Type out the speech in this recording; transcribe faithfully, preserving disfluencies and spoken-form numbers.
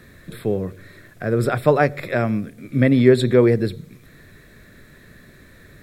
For uh, there was, I felt like um, many years ago we had this